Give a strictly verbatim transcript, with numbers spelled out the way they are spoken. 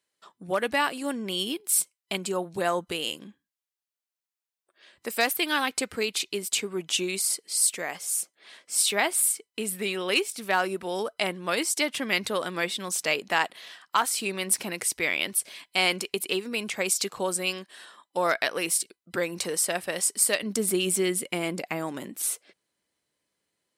What about your needs and your well-being? The first thing I like to preach is to reduce stress. Stress is the least valuable and most detrimental emotional state that us humans can experience, and it's even been traced to causing, or at least bring to the surface, certain diseases and ailments.